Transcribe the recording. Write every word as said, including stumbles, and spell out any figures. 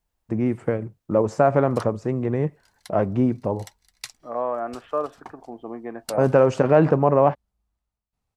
تجيب فعلا لو الساعة فعلا بخمسين جنيه هتجيب طبعا. اه يعني الشهر سكة خمسمية جنيه فعلا. انت لو اشتغلت مرة واحدة